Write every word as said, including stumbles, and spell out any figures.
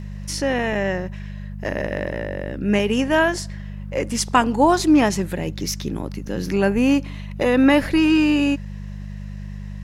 ε, ε, μερίδας ε, της παγκόσμιας εβραϊκής κοινότητας, δηλαδή ε, μέχρι